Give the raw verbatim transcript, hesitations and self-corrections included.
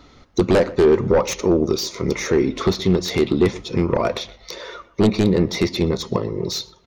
The blackbird watched all this from the tree, twisting its head left and right, blinking and testing its wings.